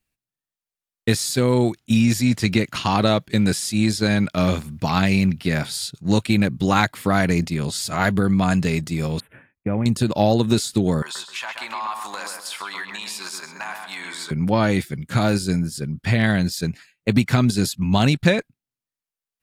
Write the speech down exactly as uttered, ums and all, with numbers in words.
It's so easy to get caught up in the season of buying gifts, looking at Black Friday deals, Cyber Monday deals, going to all of the stores, checking off lists for your nieces and nephews and wife and cousins and parents. And it becomes this money pit.